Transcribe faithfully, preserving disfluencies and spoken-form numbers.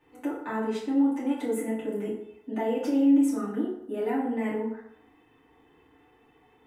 ఆ విష్ణుమూర్తిని చూసినట్లుంది. దయచేయండి స్వామి, ఎలా ఉన్నారు?